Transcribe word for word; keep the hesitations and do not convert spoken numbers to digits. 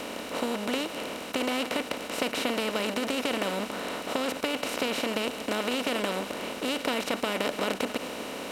ഹൂബ്ലി പിനൈക്കട്ട് സെക്ഷന്റെ വൈദ്യുതീകരണവും ഹോസ്പേട്ട് സ്റ്റേഷന്റെ നവീകരണവും ഈ കാഴ്ചപ്പാട് വർദ്ധിപ്പിക്കും.